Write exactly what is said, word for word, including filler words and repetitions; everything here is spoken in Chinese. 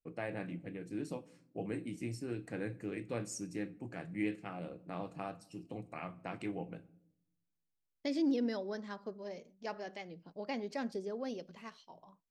我带他女朋友，只是说我们已经是可能隔一段时间不敢约他了，然后他主动打打给我们。但是你也没有问他会不会要不要带女朋友，我感觉这样直接问也不太好啊。